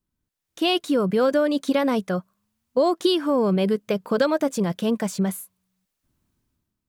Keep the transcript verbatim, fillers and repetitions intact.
ケーキを平等に切らないと、大きい方をめぐって子供たちが喧嘩します。